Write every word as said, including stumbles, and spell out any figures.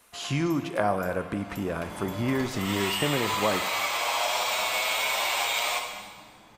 Huge ally at B P I for years and years, him and his wife.